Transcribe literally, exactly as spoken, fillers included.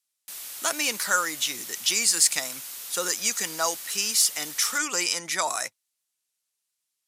Let me encourage you that Jesus came so that you can know peace and truly enjoy